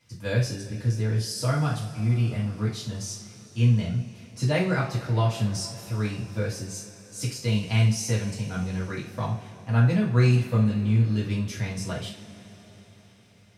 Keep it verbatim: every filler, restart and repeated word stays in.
verses because there is so much beauty and richness in them. Today we're up to Colossians three, verses sixteen and seventeen I'm going to read from, and I'm going to read from the New Living Translation.